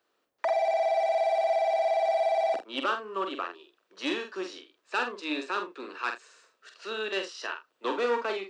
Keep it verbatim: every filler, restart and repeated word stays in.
にばん乗り場にじゅうくじさんじゅうさんぷん発普通列車延岡行